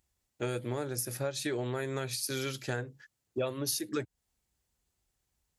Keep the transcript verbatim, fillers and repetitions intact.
Evet, maalesef her şeyi onlinelaştırırken yanlışlıkla